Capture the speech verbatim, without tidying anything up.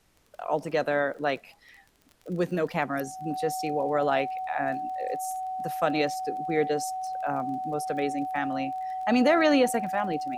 altogether, like with no cameras, and just see what we're like. And it's the funniest, weirdest, um, most amazing family. I mean, they're really a second family to me.